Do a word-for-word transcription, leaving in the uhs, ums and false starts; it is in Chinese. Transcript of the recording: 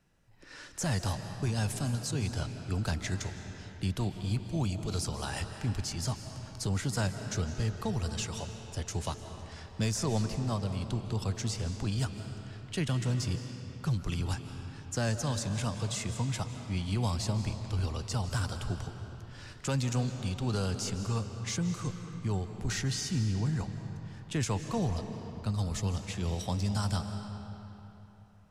再到为爱犯了罪的勇敢执着，李杜一步一步地走来，并不急躁，总是在准备够了的时候再出发。每次我们听到的李杜都和之前不一样，这张专辑更不例外，在造型上和曲风上与以往相比都有了较大的突破。专辑中李杜的情歌深刻又不失细腻温柔，这首《够了》刚刚我说了是由黄金搭档